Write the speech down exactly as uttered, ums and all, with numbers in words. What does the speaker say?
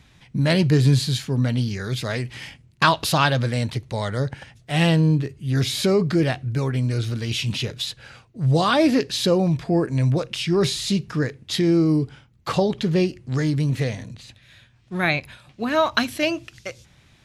many businesses for many years, right, outside of Atlantic Barter, and you're so good at building those relationships. Why is it so important, and what's your secret to cultivate raving fans? Right. Well, I think